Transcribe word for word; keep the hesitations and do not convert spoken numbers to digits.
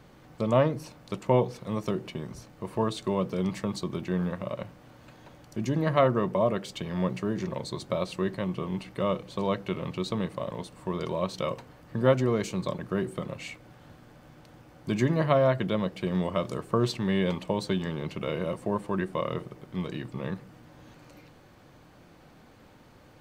the ninth, the twelfth, and the thirteenth, before school at the entrance of the junior high. The junior high robotics team went to regionals this past weekend and got selected into semifinals before they lost out. Congratulations on a great finish. The junior high academic team will have their first meet in Tulsa Union today at four forty-five in the evening.